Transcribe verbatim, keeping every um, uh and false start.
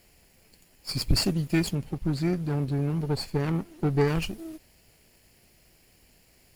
Ces spécialités sont proposées dans de nombreuses fermes, auberges,